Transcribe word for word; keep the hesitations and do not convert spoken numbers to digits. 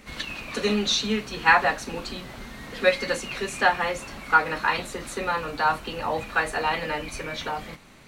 Drinnen schielt die Herbergsmutti. Ich möchte, dass sie Christa heißt, frage nach Einzelzimmern und darf gegen Aufpreis allein in einem Zimmer schlafen.